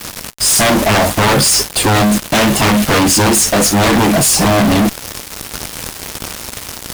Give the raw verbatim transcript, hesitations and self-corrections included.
Some authors treat antiphrases as merely a synonym